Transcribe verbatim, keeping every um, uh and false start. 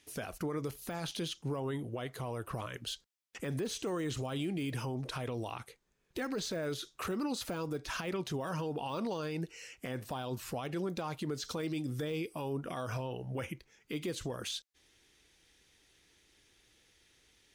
theft, one of the fastest growing white-collar crimes. And this story is why you need Home Title Lock. Deborah says criminals found the title to our home online and filed fraudulent documents claiming they owned our home. Wait, it gets worse.